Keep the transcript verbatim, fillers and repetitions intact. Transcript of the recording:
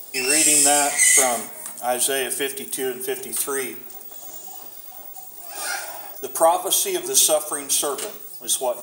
In reading that from Isaiah fifty-two and fifty-three, the prophecy of the suffering servant was what